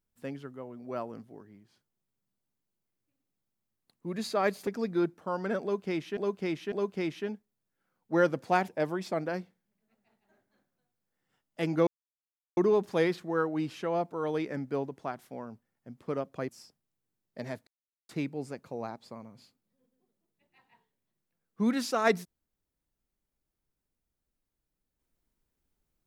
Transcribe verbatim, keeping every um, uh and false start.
things are going well in Voorhees? Who decides particularly good permanent location, location, location, where the plat every Sunday, and go to a place where we show up early and build a platform and put up pipes and have tables that collapse on us? Who decides?